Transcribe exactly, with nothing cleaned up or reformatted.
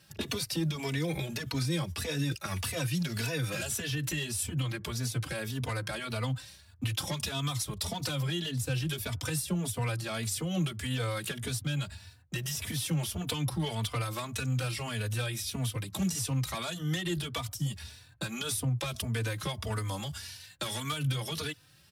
Les postiers de Mauléon ont déposé un préavis, un préavis de grève. La C G T et Sud ont déposé ce préavis pour la période allant du trente et un mars au trente avril. Il s'agit de faire pression sur la direction. Depuis euh, quelques semaines, des discussions sont en cours entre la vingtaine d'agents et la direction sur les conditions de travail, mais les deux parties ne sont pas tombées d'accord pour le moment. Romuald Rodriguez